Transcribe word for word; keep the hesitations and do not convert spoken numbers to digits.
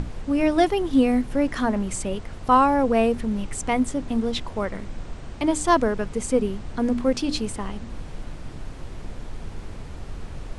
We are living here for economy's sake, far away from the expensive English Quarter, in a suburb of the city on the Portici side.